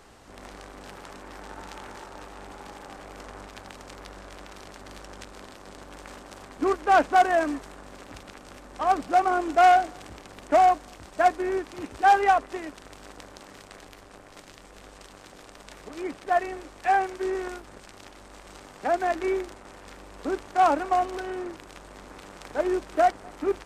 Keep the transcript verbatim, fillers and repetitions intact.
Yurttaşlarım, az zamanda çok ve büyük işler yaptık. Bu işlerin en büyük temeli Türk kahramanlığı ve yüksek Türk